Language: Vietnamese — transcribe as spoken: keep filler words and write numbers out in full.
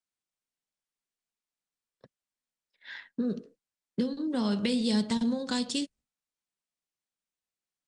Ừ, đúng rồi, bây giờ tao muốn coi chiếc